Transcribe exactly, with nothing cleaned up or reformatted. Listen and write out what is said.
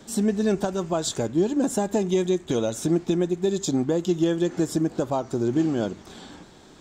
Simidinin tadı başka. Diyorum ya, zaten gevrek diyorlar. Simit demedikleri için belki gevrekle simit de farklıdır, bilmiyorum.